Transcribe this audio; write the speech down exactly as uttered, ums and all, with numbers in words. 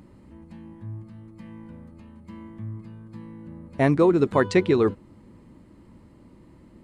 and go to the particular